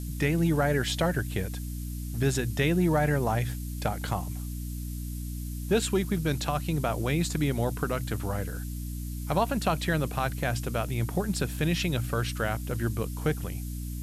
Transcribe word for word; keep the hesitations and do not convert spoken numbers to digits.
Daily Writer Starter Kit, visit daily writer life dot com. This week we've been talking about ways to be a more productive writer. I've often talked here on the podcast about the importance of finishing a first draft of your book quickly.